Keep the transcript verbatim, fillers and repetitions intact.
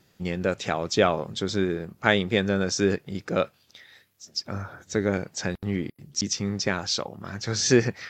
年的调教，就是拍影片真的是一个呃，这个成语技轻驾熟嘛，就是